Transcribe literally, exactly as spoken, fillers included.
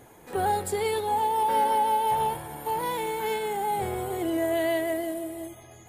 partirai.